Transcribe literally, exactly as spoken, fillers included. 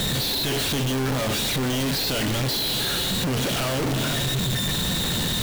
stick figure of three segments without